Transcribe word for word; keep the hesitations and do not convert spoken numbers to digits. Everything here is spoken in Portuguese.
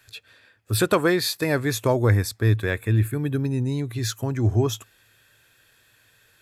Você talvez tenha visto algo a respeito, é aquele filme do menininho que esconde o rosto